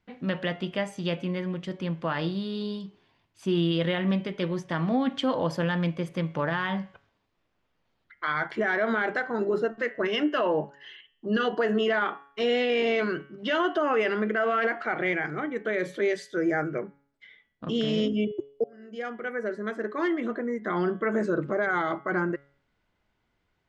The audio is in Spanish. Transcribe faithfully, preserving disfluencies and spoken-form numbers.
Me platicas si ya tienes mucho tiempo ahí, si realmente te gusta mucho o solamente es temporal. Ah, claro, Marta, con gusto te cuento. No, pues mira, eh, yo todavía no me he graduado de la carrera, ¿no? Yo todavía estoy estudiando. Ok, Y un día un profesor se me acercó y me dijo que necesitaba un profesor para, para